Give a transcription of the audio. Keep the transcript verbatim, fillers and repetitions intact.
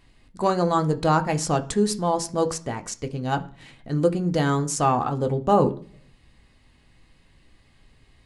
Going along the dock, I saw two small smokestacks sticking up, and looking down saw a little boat.